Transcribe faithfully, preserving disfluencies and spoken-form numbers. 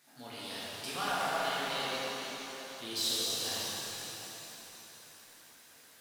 mulia. Di mana tempatnya di surga.